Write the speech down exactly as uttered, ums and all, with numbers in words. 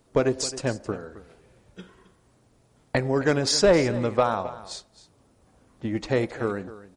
but it's temporary. And we're going to say in the vows, do you take her and